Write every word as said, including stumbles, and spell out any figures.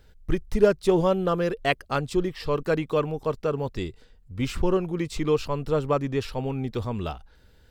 পৃথ্বীরাজ চৌহান নামের এক আঞ্চলিক সরকারি কর্মকর্তার মতে, বিস্ফোরণগুলি ছিল সন্ত্রাসবাদীদের সমন্বিত হামলা।